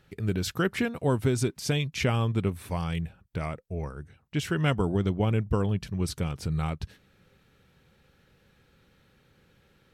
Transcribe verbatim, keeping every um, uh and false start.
in the description or visit s t john the divine dot org. Just remember, we're the one in Burlington, Wisconsin, not